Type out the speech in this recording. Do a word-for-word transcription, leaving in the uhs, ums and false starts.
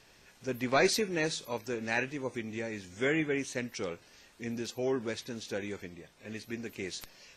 The divisiveness of the narrative of India is very, very central in this whole Western study of India, and it's been the case.